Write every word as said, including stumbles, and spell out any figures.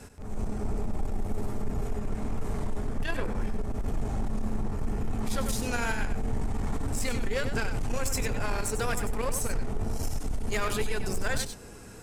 Первое. Собственно, всем привет, да. Можете э, задавать вопросы. Я уже еду дальше.